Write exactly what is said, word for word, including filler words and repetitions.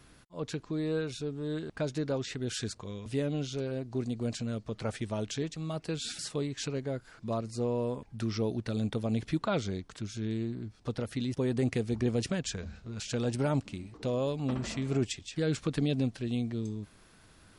Oczekuję, żeby każdy dał z siebie wszystko. Wiem, że Górnik Łęczyna potrafi walczyć. Ma też w swoich szeregach bardzo dużo utalentowanych piłkarzy, którzy potrafili w pojedynkę wygrywać mecze, strzelać bramki. To musi wrócić. Ja już po tym jednym treningu